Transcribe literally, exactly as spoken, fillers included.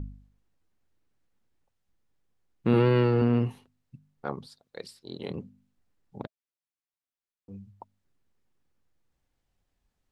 Mm, vamos a ver si yo en- bueno,